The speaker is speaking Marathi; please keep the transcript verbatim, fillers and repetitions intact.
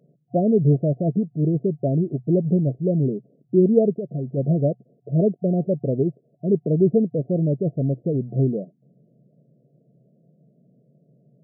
पाणढोसासाठी पुरेसे पाणी उपलब्ध नसल्यामुळे पेरियारच्या खालच्या भागात खारटपणाचा प्रवेश आणि प्रदूषण पसरण्याच्या समस्या उद्भवल्या.